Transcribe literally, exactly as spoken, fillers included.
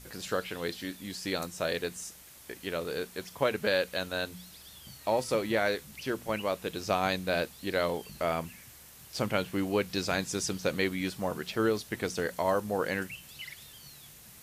construction waste you, you see on site. It's, you know, it, it's quite a bit. And then also, yeah, to your point about the design that, you know, um, sometimes we would design systems that maybe use more materials because they are more energy